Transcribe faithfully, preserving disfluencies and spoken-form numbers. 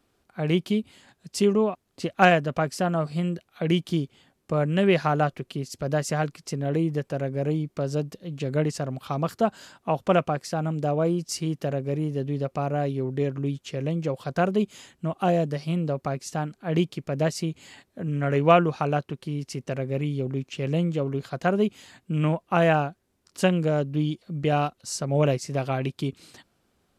اړیکې څیړو چې آیا د پاکستان او هند اړیکې په نوې حالاتو کې په داسې حال کې چې نړۍ د ترهګرۍ په ضد جګړې سره مخامخ ده او خپل پاکستان هم دا وایي چې ترهګري د دوی لپاره یو ډېر لوی چیلنج او خطر دی. نو آیا د هند او پاکستان اړیکې په داسې نړیوالو حالاتو کې چې ترهګري یو لوی چیلنج او لوی خطر دی، نو آیا څنګه دوی بیا سمولای شي دغه اړیکې